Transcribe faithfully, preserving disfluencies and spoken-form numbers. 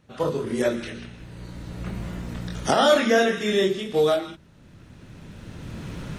അപ്പുറത്തൊരു റിയാലിറ്റി ഉണ്ട്. ആ റിയാലിറ്റിയിലേക്ക് പോകാൻ